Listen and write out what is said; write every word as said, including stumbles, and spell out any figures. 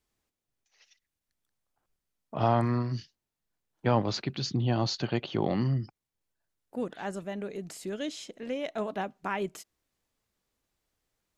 Ähm, ja, was gibt es denn hier aus der Region? Gut, also wenn du in Zürich le oder bei